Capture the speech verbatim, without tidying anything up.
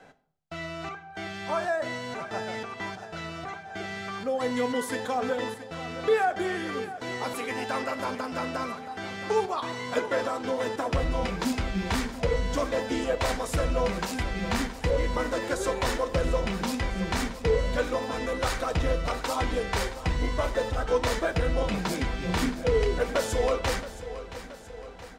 Oye, los años musicales, baby. Así que ni tan tan tan tan tan tan. Uva, el verano está bueno. Yo le dije vamos a hacerlo. Y manda el queso para morderlo. Que lo mande en la calle tan caliente. Un par de tragos nos bebemos. Empezó el